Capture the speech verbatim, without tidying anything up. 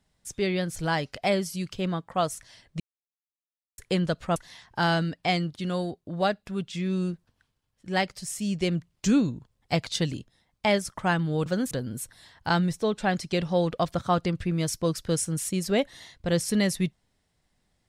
experience like as you came across the, in the process? Um, and, you know, what would you like to see them do, actually, as crime wardens? Um, we're still trying to get hold of the Gauteng Premier spokesperson, Sizwe, but as soon as we